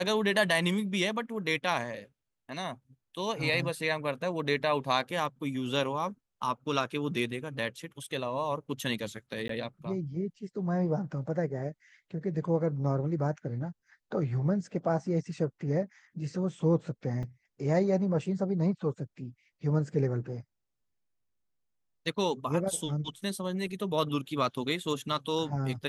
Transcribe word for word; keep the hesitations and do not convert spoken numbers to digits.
अगर वो data dynamic भी है बट वो डेटा है है ना। तो एआई हाँ बस ये काम करता है, वो डेटा उठा के, आपको यूजर हो आप, आपको लाके वो दे देगा, डेट्स इट। उसके अलावा और कुछ नहीं कर सकता है एआई ये आपका। ये चीज तो मैं भी मानता हूँ, पता है क्या है, क्योंकि देखो अगर नॉर्मली बात करें ना, तो ह्यूमंस के पास ये ऐसी शक्ति है जिससे वो सोच सकते हैं। एआई यानी मशीन अभी नहीं सोच सकती ह्यूमंस के लेवल पे। देखो, ये बात बात मान सोचने समझने की तो बहुत दूर की बात हो गई, सोचना तो हाँ एक